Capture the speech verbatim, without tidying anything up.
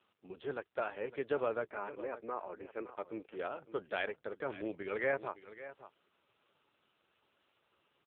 مجھے لگتا ہے کہ جب اداکار نے اپنا آڈیشن ختم کیا تو ڈائریکٹر کا منہ بگڑ گیا تھا.